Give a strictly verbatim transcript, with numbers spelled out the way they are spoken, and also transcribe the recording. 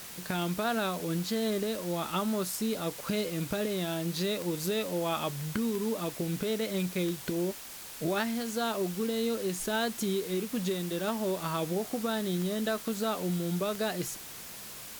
Kampala onkyere owa Amosi akuhe empare yangye, oze owa Abdul akumpere enkaito, waheza ogureyo esaati erikugyenderaho ahabw'okuba ninyenda kuza omu mbaga